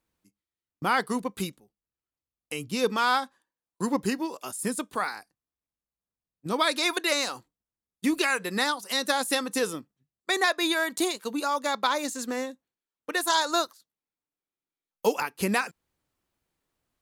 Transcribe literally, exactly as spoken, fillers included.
my group of people and give my group of people a sense of pride. Nobody gave a damn. You got to denounce anti-Semitism. May not be your intent, because we all got biases, man. But that's how it looks. Oh, I cannot